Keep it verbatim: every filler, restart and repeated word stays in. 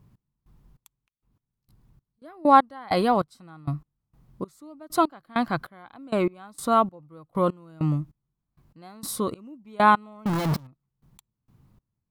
Yɛwoa da a ɛyɛ ɔkyena no, osuo bɛtɔ nkakrankakra ama awia nso abɔ berɛ korɔ no mu, nanso emu biara no nyɛ den.